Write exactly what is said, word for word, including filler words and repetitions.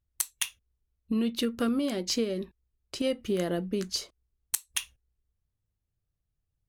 Nucu pa mia acel tye pyera abic.